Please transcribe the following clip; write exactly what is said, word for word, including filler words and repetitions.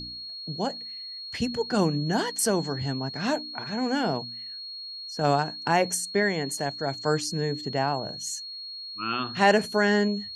what people go nuts over him. Like, I, I don't know. So I, I experienced after I first moved to Dallas. Wow. Had a friend